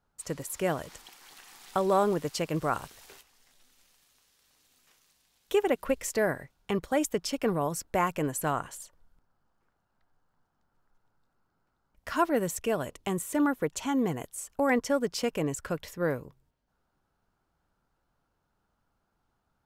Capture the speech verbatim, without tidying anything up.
to the skillet, along with the chicken broth. Give it a quick stir and place the chicken rolls back in the sauce. Cover the skillet and simmer for ten minutes or until the chicken is cooked through.